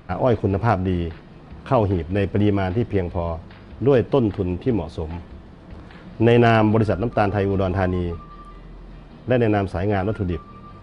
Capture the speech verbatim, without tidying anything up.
อ้อยคุณภาพดีเข้าหีบในปริมาณที่เพียงพอด้วยต้นทุนที่เหมาะสมในนามบริษัทน้ำตาลไทยอุดรธานีและในนามสายงานวัตถุดิบ